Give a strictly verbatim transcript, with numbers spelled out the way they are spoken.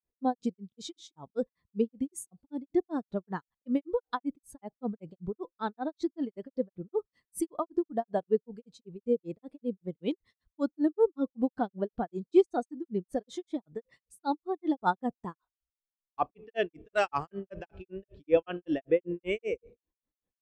මජ්ජිදින් විශේෂාව මෙහිදී සම්මානයට පාත්‍ර වුණා. එමෙන්ම අදිතිසයක් පමණ ගැඹුරු අනාරක්ෂිත ලෙඩකට වැටුණු සිව් අවුරුදු කුඩා දරුවෙකුගේ ජීවිතය බේරා ගැනීම වෙනුවෙන් පොත්ලඹ මහකුඹු කංවල පදිංචි සසිදු නිම්සර ශිෂ්‍යයාද සම්මාන ලබා ගත්තා. අපිට නිතර අහන්න දකින්න කියවන්න ලැබෙන්නේ